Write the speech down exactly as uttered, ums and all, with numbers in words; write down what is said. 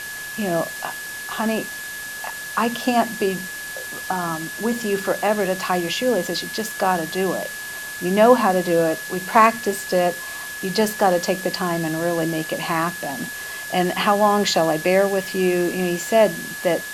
you know, honey, I can't be um, with you forever to tie your shoelaces. You just got to do it. You know how to do it. We practiced it. You just got to take the time and really make it happen. And how long shall I bear with you? You know, he said that